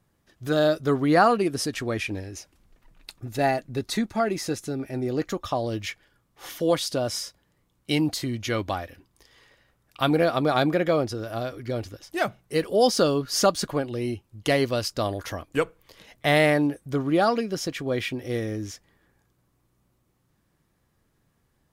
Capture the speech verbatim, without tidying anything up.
The, the reality of the situation is that the two-party system and the Electoral College forced us into Joe Biden. I'm gonna I'm, I'm gonna go into the, uh, go into this. Yeah. It also subsequently gave us Donald Trump. Yep. And the reality of the situation is